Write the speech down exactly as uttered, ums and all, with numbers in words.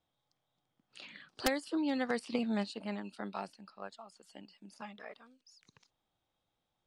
Players from University of Michigan and from Boston College also sent him signed items.